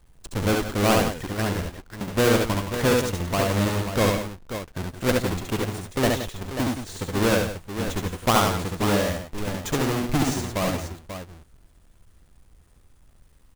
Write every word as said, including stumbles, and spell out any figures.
provoked Goliath to anger, and thereupon cursed him by the name of God, and threatened to give his flesh to the beasts of the earth, and to the fowls of the air, and torn in pieces by them.